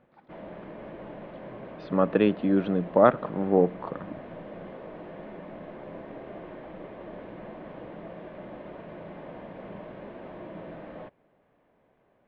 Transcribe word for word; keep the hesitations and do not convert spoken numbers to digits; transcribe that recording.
смотреть южный парк в окко.